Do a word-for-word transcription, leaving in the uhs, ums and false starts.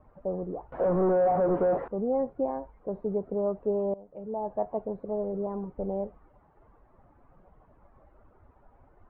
seguridad. Es una gente de experiencia, entonces yo creo que es la carta que nosotros deberíamos tener